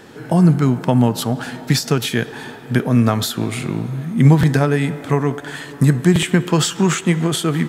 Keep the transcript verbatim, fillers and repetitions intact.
On był pomocą, w istocie, by On nam służył. I mówi dalej prorok, nie byliśmy posłuszni głosowi